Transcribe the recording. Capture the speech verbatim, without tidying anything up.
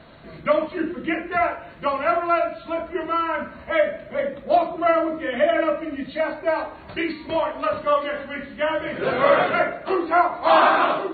Don't you forget that. Don't ever let it slip your mind. Hey, hey, walk around with your head up and your chest out. Be smart and let's go next week. You got me? Hey, who's out?